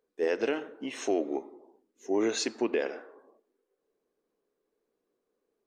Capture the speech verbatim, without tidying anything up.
Pedra e fogo, fuja se puder.